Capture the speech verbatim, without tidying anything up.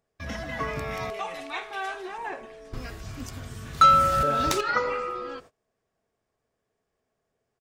Look.